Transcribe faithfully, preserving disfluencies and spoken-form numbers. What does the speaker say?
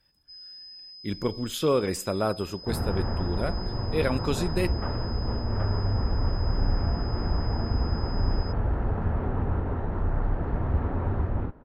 Il propulsore installato su questa vettura era un cosiddetto